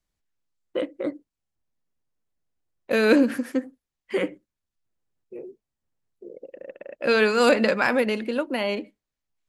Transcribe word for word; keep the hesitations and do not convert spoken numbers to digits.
Ừ. Ừ đúng rồi, đợi mãi mới đến cái lúc này.